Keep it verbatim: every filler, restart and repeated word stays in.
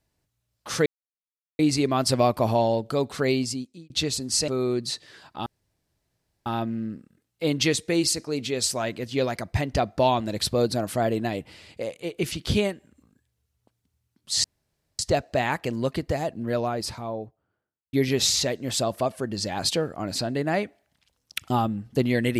crazy amounts of alcohol, go crazy, eat just insane foods, um, um, and just basically just like it's, you're like a pent-up bomb that explodes on a Friday night. If you can't step back and look at that and realize how you're just setting yourself up for disaster on a Sunday night, um, then you're an idiot.